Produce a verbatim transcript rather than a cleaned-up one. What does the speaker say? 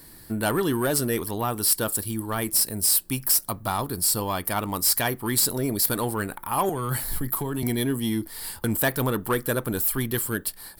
And I really resonate with a lot of the stuff that he writes and speaks about, and so I got him on Skype recently, and we spent over an hour recording an interview. In fact, I'm going to break that up into three different